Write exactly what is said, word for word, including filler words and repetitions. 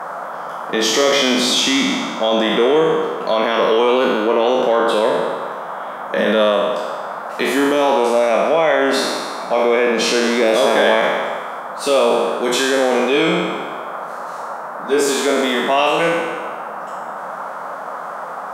instructions sheet on the door on how to oil it and what all the parts are. And uh, if your bell doesn't have wires, I'll go ahead and show you guys okay. how to wire. So what you're going to want to do, this is going to be your positive.